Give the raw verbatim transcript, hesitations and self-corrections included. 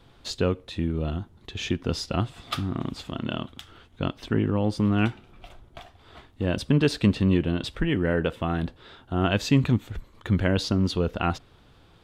stoked to uh, to shoot this stuff. Uh, let's find out. Got three rolls in there. Yeah, it's been discontinued and it's pretty rare to find. Uh, I've seen com comparisons with Ast